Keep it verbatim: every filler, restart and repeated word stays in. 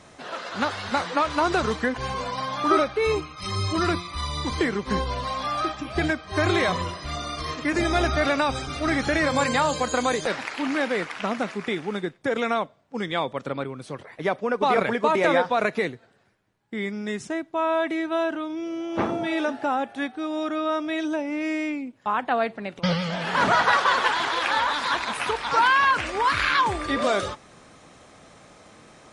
நான் தான் ருக்கு. உன்னோட உன்னோட குட்டி ருக்கு. என்ன தெரியலையா? இதுக்கு மேல தெரியலனா உனக்கு தெரியற மாதிரி ஞாபகப்படுத்துற மாதிரி உண்மையாவே நான் தான் குட்டி. உனக்கு தெரியலனா உனக்கு ஞாபகப்படுத்துற மாதிரி ஒண்ணு சொல்றேன். ஐயா பூனைக்குட்டியா புலிக்குட்டியா பாடுற கேளு. இன்னிசை பாடி வரும் இளம் காற்றுக்கு உருவம் இல்லை. பாட்டை அவாய்ட் பண்ணிருக்கோம். இப்ப